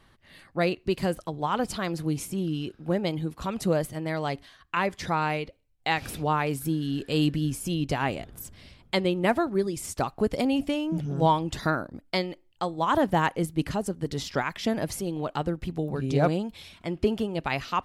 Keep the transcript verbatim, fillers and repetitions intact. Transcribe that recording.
right? Because a lot of times we see women who've come to us and they're like, I've tried X, Y, Z, A, B, C diets, and they never really stuck with anything mm-hmm. long term. And a lot of that is because of the distraction of seeing what other people were yep. doing and thinking if I hop